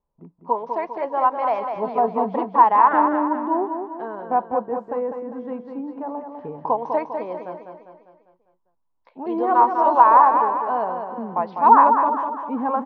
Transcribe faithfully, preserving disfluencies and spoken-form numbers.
Com certeza ela merece. Vou fazer eu vou preparar tudo ah. para poder sair assim do jeitinho que ela quer. Com certeza. E do nosso lado, ah, hum, pode falar. Em relação, em relação